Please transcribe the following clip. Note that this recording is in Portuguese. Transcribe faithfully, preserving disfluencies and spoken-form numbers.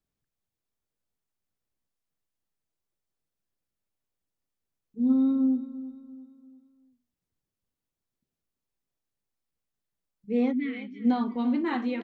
Hum, verdade. Não, combinado. E